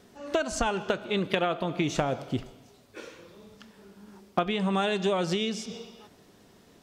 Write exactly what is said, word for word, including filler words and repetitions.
सत्तर साल तक इन क़िराअतों की इशाअत की। अभी हमारे जो अज़ीज़